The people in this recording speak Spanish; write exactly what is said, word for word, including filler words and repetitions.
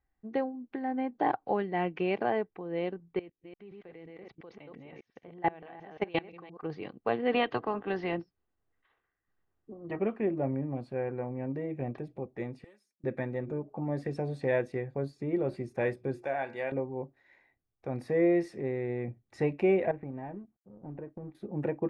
de un planeta o la guerra de poder de, de diferentes potencias. La verdad, esa sería mi conclusión. ¿Cuál sería tu conclusión? Yo creo que es la misma, o sea, la unión de diferentes potencias, dependiendo cómo es esa sociedad, si es hostil o si está dispuesta al diálogo. Entonces, eh, sé que al final un recurso, un recurso